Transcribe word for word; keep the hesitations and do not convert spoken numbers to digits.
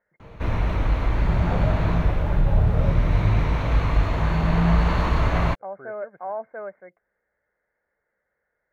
Also, also a